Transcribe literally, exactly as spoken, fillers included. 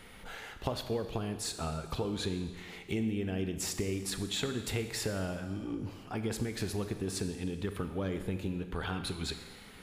plus four plants uh, closing in the United States, which sort of takes, uh, I guess, makes us look at this in, in a different way, thinking that perhaps it was